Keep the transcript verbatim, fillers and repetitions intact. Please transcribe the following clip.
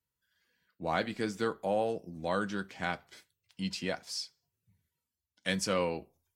Why? Because they're all larger cap E T Fs. And so